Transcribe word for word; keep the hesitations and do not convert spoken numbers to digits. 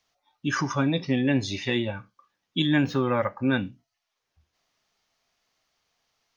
Icufanen akken llan zik aya i llan tura reqqmen.